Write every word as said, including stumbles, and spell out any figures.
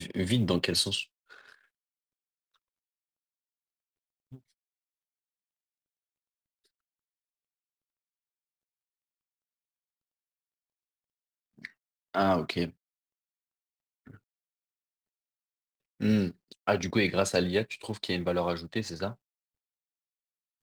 Vite dans quel sens? Ah OK. Mmh. Ah du coup et grâce à l'I A, tu trouves qu'il y a une valeur ajoutée, c'est ça?